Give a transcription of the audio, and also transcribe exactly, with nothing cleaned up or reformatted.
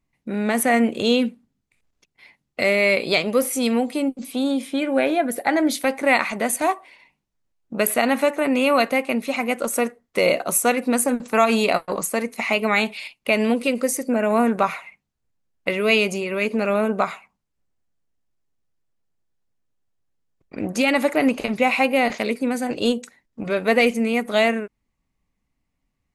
مثلا ايه؟ آه يعني بصي، ممكن في في رواية بس انا مش فاكرة احداثها. بس انا فاكرة ان هي وقتها كان في حاجات اثرت اثرت مثلا في رأيي او اثرت في حاجة معايا. كان ممكن قصة ما رواه البحر. الرواية دي رواية ما رواه البحر. دي انا فاكرة ان كان فيها حاجة خلتني مثلا ايه، ب- بدأت ان هي تغير